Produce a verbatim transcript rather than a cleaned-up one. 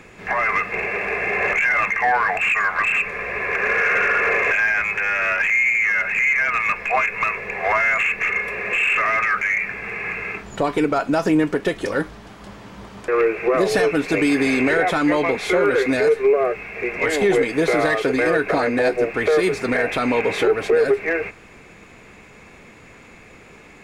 private janitorial service, and uh, he uh, he had an appointment last Saturday. Talking about nothing in particular. Well. This happens to be the Maritime Mobile Service Net. Or excuse me, this is actually the intercom net that precedes the Maritime Mobile Service Net.